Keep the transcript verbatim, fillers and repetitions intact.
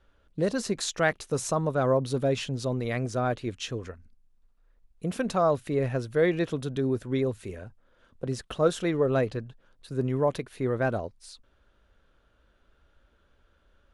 Let us extract the sum of our observations on the anxiety of children. Infantile fear has very little to do with real fear, but is closely related to the neurotic fear of adults.